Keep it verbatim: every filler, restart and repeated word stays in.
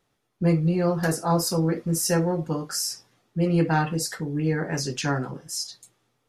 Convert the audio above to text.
McNeill has also written several books, many about his career as a journalist.